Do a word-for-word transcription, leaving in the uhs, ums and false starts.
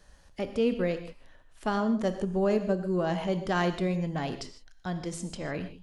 at daybreak, found that the boy Bagua had died during the night on dysentery.